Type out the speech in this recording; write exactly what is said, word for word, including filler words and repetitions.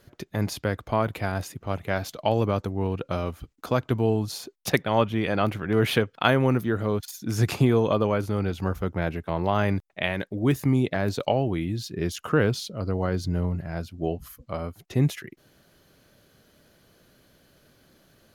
and Spec podcast, the podcast all about the world of collectibles, technology, and entrepreneurship. I am one of your hosts, Zakil, otherwise known as Merfolk Magic Online. And with me, as always, is Chris, otherwise known as Wolf of Tin Street.